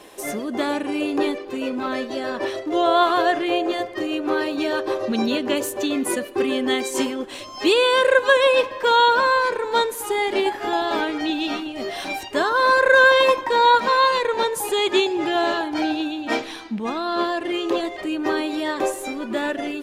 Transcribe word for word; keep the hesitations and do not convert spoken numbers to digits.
Сударыня ты моя, барыня ты моя, мне гостинцев приносил первый карман с орехами, второй карман с деньгами. Барыня ты моя, сударыня